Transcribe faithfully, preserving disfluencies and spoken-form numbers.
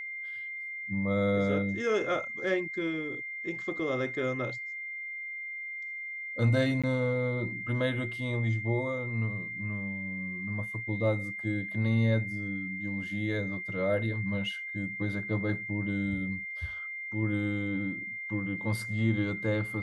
Exato. Mas E, ah, é em que, em que faculdade é que andaste? andei no, primeiro aqui em Lisboa, no, no- numa faculdade que, que nem é de biologia, é de outra área, mas que depois acabei por, eh, por, eh, por conseguir até fazer